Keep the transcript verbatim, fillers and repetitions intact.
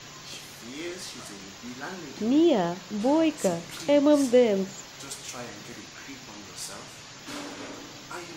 Yes, she's a big landlady. Mia, boyka, emam dance. Just try and get a grip on yourself.